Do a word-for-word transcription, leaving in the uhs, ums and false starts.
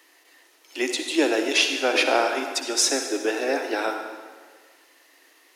Il étudie à la Yeshiva Shaharit Yosef de Be'er Ya'arim.